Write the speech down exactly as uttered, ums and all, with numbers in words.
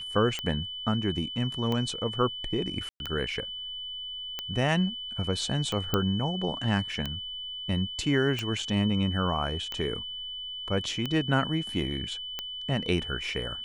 first been under the influence of her pity for Grisha, then of a sense of her noble action, and tears were standing in her eyes too, but she did not refuse, and ate her share.